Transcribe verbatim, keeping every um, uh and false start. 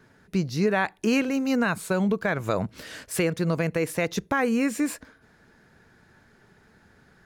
pedir a eliminação do carvão. cento e noventa e sete países